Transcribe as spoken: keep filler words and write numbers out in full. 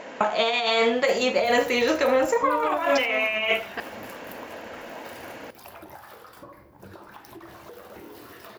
And if Anastasia's coming, so watch it.